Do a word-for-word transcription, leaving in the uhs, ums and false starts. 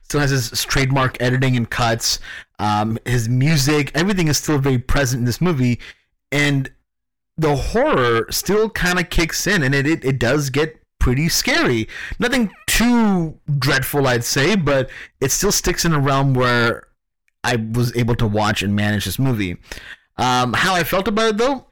still has his trademark editing and cuts. Um, his music, everything is still very present in this movie, and the horror still kind of kicks in, and it, it it does get pretty scary. Nothing too dreadful, I'd say, but it still sticks in a realm where I was able to watch and manage this movie. Um, how I felt about it, though,